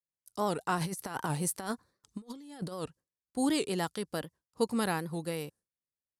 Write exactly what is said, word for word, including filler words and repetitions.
اور آہستہ آہستہ مغلیہ دور پورے علاقے پر حکمران ہو گئے۔